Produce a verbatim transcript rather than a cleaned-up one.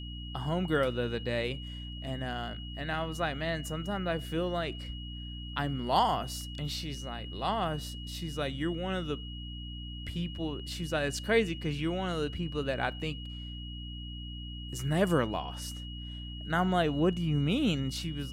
a homegirl the other day, and uh, and I was like, man, sometimes I feel like I'm lost. And she's like, lost? She's like, you're one of the people. She's like, it's crazy because you're one of the people that I think is never lost. And I'm like, what do you mean? And she was